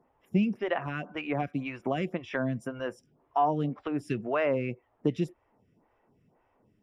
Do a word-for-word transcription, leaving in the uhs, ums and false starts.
think that it ha- that you have to use life insurance in this all-inclusive way that just